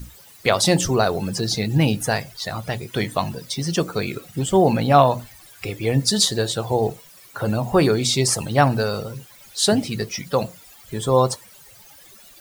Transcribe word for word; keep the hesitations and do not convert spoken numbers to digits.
表现出来我们这些内在想要带给对方的，其实就可以了。比如说我们要给别人支持的时候，可能会有一些什么样的身体的举动，比如说